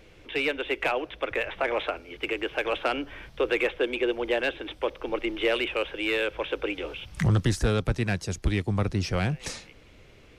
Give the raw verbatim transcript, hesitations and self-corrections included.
O sigui, hem de ser cauts perquè està glaçant, i estic que està glaçant, tota aquesta mica de mullena se'ns pot convertir en gel i això seria força perillós. Una pista de patinatge es podria convertir això, eh?